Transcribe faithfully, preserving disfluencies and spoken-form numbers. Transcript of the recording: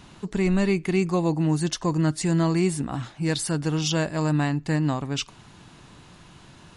Primjeri Griegovog muzičkog nacionalizma, jer sadrže elemente norveškog